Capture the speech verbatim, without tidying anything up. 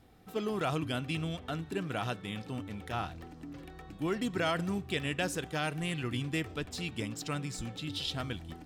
ਵੱਲੋਂ ਰਾਹੁਲ ਗਾਂਧੀ ਨੂੰ ਅੰਤਰਿਮ ਰਾਹਤ ਦੇਣ ਤੋਂ ਇਨਕਾਰ। ਗੋਲਡੀ ਬਰਾੜ ਨੂੰ ਕੈਨੇਡਾ ਸਰਕਾਰ ਨੇ ਲੋੜੀਂਦੇ ਪੱਚੀ ਗੈਂਗਸਟਰਾਂ ਦੀ ਸੂਚੀ 'ਚ ਸ਼ਾਮਿਲ ਕੀਤਾ।